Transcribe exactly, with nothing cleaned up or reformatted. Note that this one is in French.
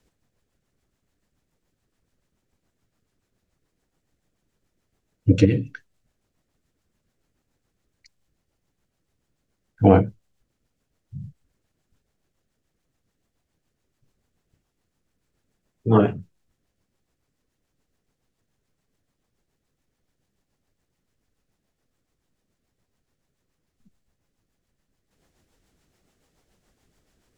Ok. Ouais. Ouais.